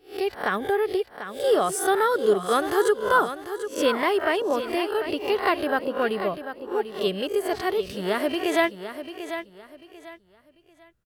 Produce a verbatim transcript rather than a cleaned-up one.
ଏ କାଉଣ୍ଟରଟି କି ଅସନା ଓ ଦୁର୍ଗନ୍ଧଯୁକ୍ତ। ଚେନ୍ନାଇ ପାଇଁ ମୋତେ ଏକ ଟିକେଟ କାଟିବାକୁ ପଡ଼ିବ। କେମିତି ସେଠାରେ ଠିଆ ହେବି କେଜାଣି?